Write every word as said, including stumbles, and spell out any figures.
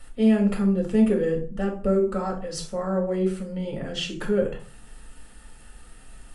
And come to think of it, that boat got as far away from me as she could.